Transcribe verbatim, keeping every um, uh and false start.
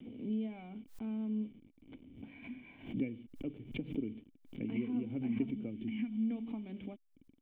Yeah. Um. Guys, okay, just through it. Uh, you're, have, you're having I difficulty. Have, I have no comment whatsoever.